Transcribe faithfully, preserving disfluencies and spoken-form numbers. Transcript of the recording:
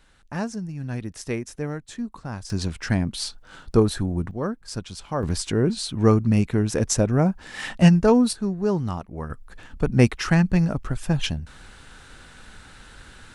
As in the United States, there are two classes of tramps: those who would work, such as harvesters, road makers, et cetera, and those who will not work, but make tramping a profession.